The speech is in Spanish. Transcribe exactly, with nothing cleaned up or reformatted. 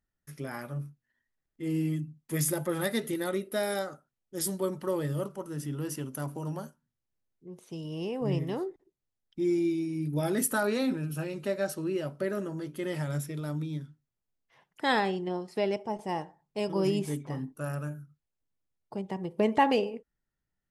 claro. Y pues la persona que tiene ahorita es un buen proveedor, por decirlo de cierta forma. Sí, Eh, bueno. y igual está bien, está bien que haga su vida, pero no me quiere dejar hacer la mía. Ay, no, suele pasar. No, si te Egoísta. contara. Cuéntame, cuéntame.